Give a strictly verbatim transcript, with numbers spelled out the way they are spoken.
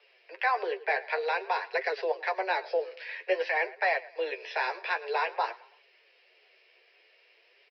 เก้าหมื่นแปดพันล้านบาทและกระทรวงคมนาคม หนึ่งแสนแปดหมื่นสามพันล้านบาท